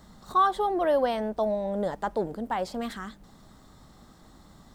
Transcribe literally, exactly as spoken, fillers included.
ข้อช่วงบริเวณตรงเหนือตาตุ่มขึ้นไปใช่ไหมคะ